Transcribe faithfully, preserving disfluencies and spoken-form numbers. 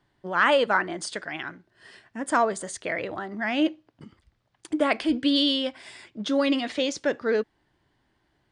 live on Instagram. That's always a scary one, right? That could be joining a Facebook group